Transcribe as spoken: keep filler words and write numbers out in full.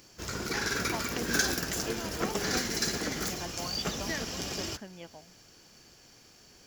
Généralement achetant au premier rang.